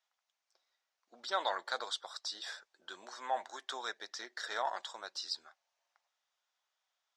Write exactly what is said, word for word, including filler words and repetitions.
Ou bien dans le cadre sportif, de mouvements brutaux répétés créant un traumatisme.